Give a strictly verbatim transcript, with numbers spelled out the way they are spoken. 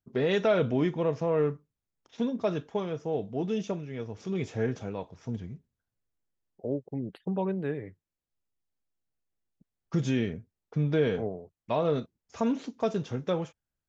매달 모의고사 수능까지 포함해서 모든 시험 중에서 수능이 제일 잘 나왔거든, 성적이. 어, 그럼 선박인데. 그지? 근데 어, 나는 삼수까지는 절대 하고 싶어.